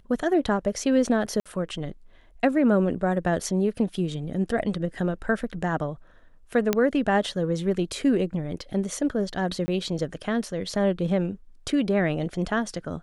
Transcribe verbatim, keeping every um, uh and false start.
With other topics, he was not so fortunate. Every moment brought about some new confusion and threatened to become a perfect babble, for the worthy bachelor was really too ignorant, and the simplest observations of the counselor sounded to him too daring and fantastical.